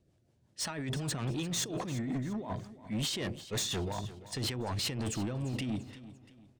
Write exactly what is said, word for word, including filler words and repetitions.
鲨鱼通常因受困于渔网、鱼线而死亡。这些网线的主要目的